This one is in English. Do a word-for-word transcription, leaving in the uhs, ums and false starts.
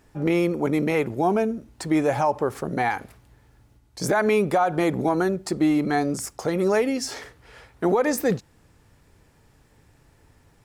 mean when he made woman to be the helper for man? Does that mean God made woman to be men's cleaning ladies? And what is the